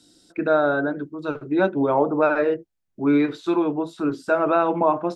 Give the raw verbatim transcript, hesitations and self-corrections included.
كده لاند كروزر ديت، ويقعدوا بقى ايه، ويفصلوا يبصوا للسما بقى هم